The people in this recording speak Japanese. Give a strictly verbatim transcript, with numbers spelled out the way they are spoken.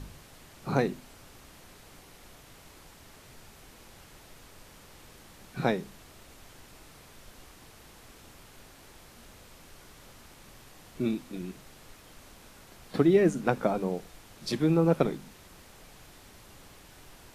はい。はい。うんうん。とりあえず、なんかあの、自分の中の